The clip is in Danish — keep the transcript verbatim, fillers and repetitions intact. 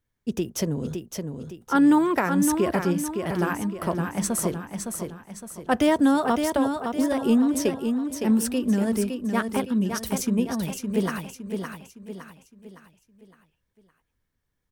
idé til noget. Idé til noget. Og nogle gange og sker der det, sker, at lejen kommer af sig selv. Og det, at noget opstår ud af ingenting, er måske noget af det, jeg er allermest fascineret af ved leg.